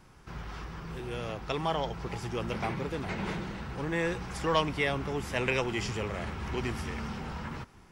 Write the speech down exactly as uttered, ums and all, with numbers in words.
कलमारा operator से जो अंदर काम करते हैं ना, उन्होंने स्लो डाउन किया, उनका कुछ सैलरी का कुछ इशू चल रहा है दो दिन से।